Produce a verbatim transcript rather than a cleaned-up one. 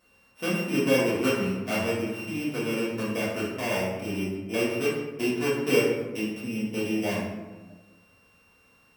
Since the above was written, I have received a letter from Doctor Call dated Leipzig, April fifth, eighteen eighty-one.